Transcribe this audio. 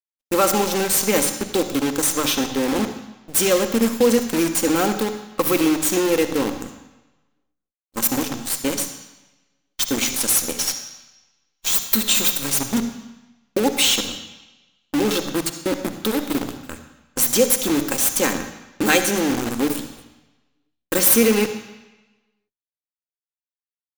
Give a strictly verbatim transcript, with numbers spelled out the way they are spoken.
и возможную связь утопленника с вашим домом, дело переходит к лейтенанту Валентине Редонто. Возможную связь? Что еще за связь? Что, черт возьми, общего может быть у утопленника с детскими костями, найденными на его виде? Растерянный